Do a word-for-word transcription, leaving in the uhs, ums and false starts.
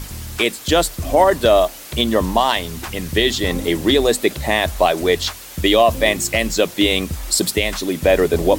It's just hard to, in your mind, envision a realistic path by which the offense ends up being substantially better than what